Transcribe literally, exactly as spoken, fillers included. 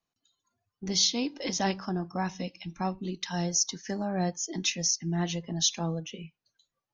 The shape is iconographic and probably ties to Filaret's interest in magic and astrology.